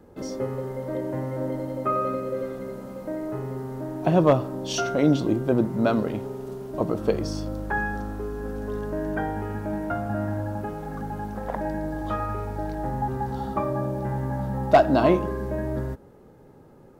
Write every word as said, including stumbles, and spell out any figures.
I have a strangely vivid memory of her face. That night,